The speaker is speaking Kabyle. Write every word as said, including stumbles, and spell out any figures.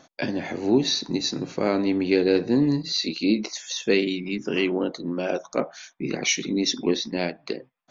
Aneḥbus n yisenfaren yemgaraden seg i d-teffer tayri n tɣiwant n Mεatqa deg ɛecrin n yiseggasen iεeddan.